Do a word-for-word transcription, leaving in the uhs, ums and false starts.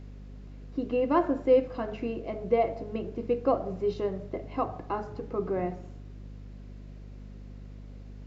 he gave us a safe country and dared to make difficult decisions that helped us to progress